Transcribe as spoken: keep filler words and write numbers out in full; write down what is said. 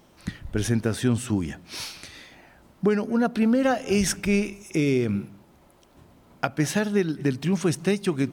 presentación suya. Bueno, una primera es que eh, a pesar del, del triunfo estrecho que